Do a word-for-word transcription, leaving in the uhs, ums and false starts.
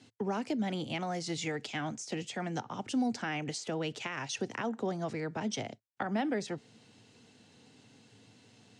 Rocket Money analyzes your accounts to determine the optimal time to stow away cash without going over your budget. Our members are